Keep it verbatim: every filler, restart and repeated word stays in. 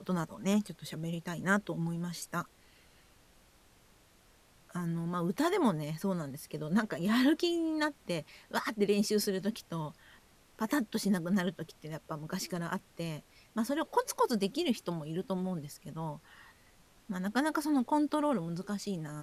ことなどをねちょっと喋りたいなと思いました。あのまあ歌でもねそうなんですけど、なんかやる気になってわーって練習する時とパタッとしなくなる時ってやっぱ昔からあって、まあそれをコツコツできる人もいると思うんですけど、まあ、なかなかそのコントロール難しいな